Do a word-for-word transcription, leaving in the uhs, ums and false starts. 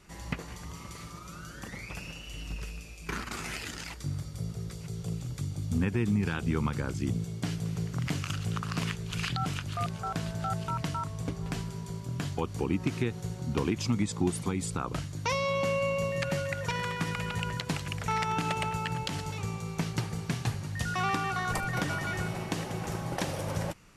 Nedeljni radio magazin. Od politike do ličnog iskustva i stava.